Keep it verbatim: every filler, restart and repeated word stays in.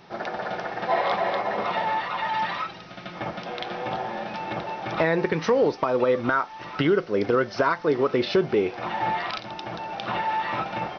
And the controls, by the way, map beautifully. They're exactly what they should be.